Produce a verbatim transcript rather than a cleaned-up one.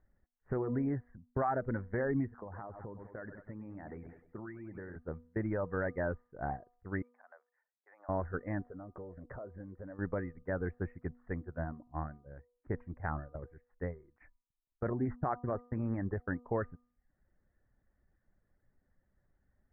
So Elise, brought up in a very musical household, started singing at age three. There's a video of her, I guess, at three, kind of getting all her aunts and uncles and cousins and everybody together so she could sing to them on the kitchen counter. That was her stage. But Elise talked about singing in different courses.